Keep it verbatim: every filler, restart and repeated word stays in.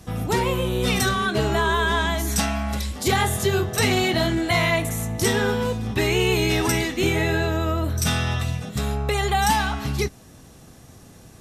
Waiting on the line just to be the next to be with you. Build up your